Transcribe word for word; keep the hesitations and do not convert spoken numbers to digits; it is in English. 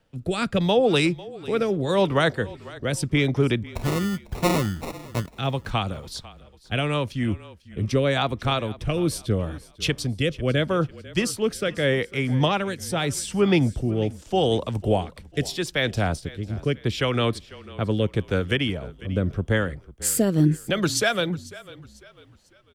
guacamole for the world record. Recipe included ton, ton of avocados. I don't know if you enjoy avocado toast or chips and dip, whatever. This looks like a, a moderate-sized swimming pool full of guac. It's just fantastic. You can click the show notes, have a look at the video of them preparing. Seven. Number seven.